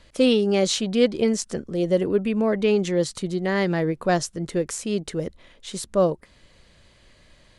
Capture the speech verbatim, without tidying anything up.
Seeing, as she did instantly, that it would be more dangerous to deny my request than to accede to it, she spoke.